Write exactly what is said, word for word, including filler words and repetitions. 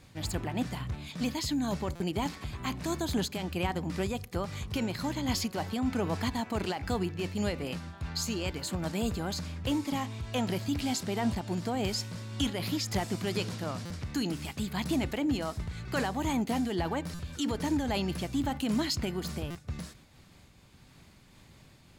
nuestro planeta, le das una oportunidad a todos los que han creado un proyecto que mejora la situación provocada por la COVID diecinueve. Si eres uno de ellos, entra en recicla esperanza punto es y registra tu proyecto. Tu iniciativa tiene premio. Colabora entrando en la web y votando la iniciativa que más te guste.